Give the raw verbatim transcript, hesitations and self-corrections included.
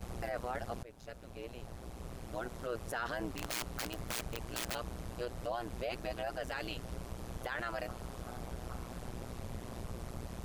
काय व्हड अपेक्षा तुगेली म्हण प्रोत्साहन दिवप आनी फाटीक लागप ह्यो दोन वेगवेगळ्यो गजाली जाणा मरे.